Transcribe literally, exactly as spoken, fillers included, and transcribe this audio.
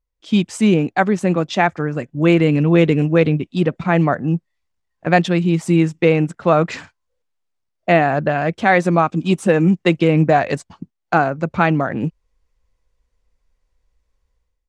keep seeing every single chapter is like waiting and waiting and waiting to eat a pine marten. Eventually he sees Bane's cloak and uh, carries him off and eats him, thinking that it's uh, the pine marten.